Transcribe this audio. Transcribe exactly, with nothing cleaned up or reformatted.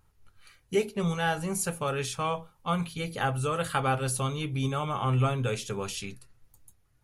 یک نمونه از این سفارشها آن که یک ابزار خبررسانی بینام آنلاین داشته باشید.